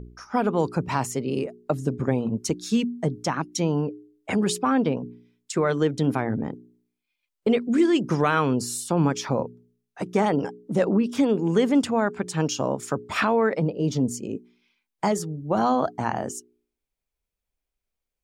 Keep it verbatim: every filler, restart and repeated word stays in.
incredible capacity of the brain to keep adapting and responding to our lived environment. And it really grounds so much hope. Again, that we can live into our potential for power and agency, as well as